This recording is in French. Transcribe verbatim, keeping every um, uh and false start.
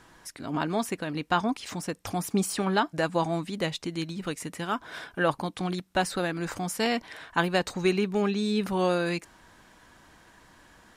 Parce que normalement, c'est quand même les parents qui font cette transmission-là, d'avoir envie d'acheter des livres, et cetera. Alors quand on lit pas soi-même le français, arriver à trouver les bons livres...